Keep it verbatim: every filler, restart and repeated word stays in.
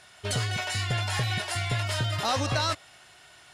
अब